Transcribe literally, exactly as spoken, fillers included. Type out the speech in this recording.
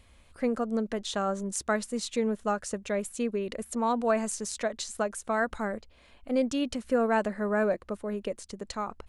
crinkled limpet shells and sparsely strewn with locks of dry seaweed, a small boy has to stretch his legs far apart, and indeed to feel rather heroic before he gets to the top.